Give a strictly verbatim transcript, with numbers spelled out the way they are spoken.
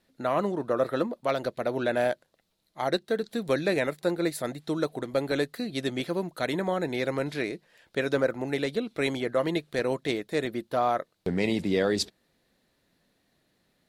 நானூறு டாலர்களும் வழங்கப்படவுள்ளன. அடுத்தடுத்து வெள்ள அனர்த்தங்களை சந்தித்துள்ள குடும்பங்களுக்கு இது மிகவும் கடினமான நேரம் என்று பிரதமர் முன்னிலையில் பிரேமியர் டொமினிக் பெரோட்டே தெரிவித்தார்.